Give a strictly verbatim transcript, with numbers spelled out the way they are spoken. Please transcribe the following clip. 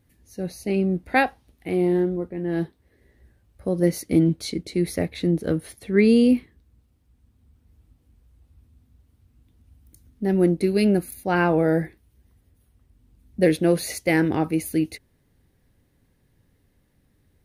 So same prep, and we're gonna pull this into two sections of three. Then when doing the flower, there's no stem obviously to